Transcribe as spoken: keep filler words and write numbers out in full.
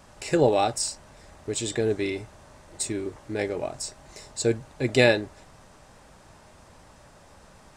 kilowatts, which is going to be two megawatts. So again,